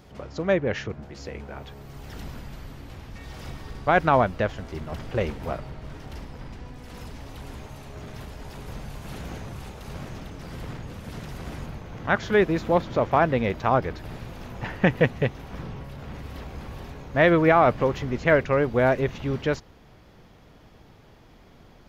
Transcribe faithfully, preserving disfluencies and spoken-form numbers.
But, so maybe I shouldn't be saying that. Right now I'm definitely not playing well. Actually, these wasps are finding a target. Maybe we are approaching the territory where if you just